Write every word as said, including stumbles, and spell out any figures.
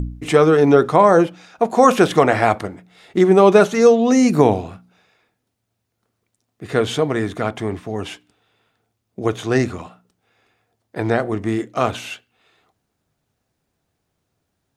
each other in their cars, of course that's going to happen, even though that's illegal. Because somebody has got to enforce what's legal, and that would be us.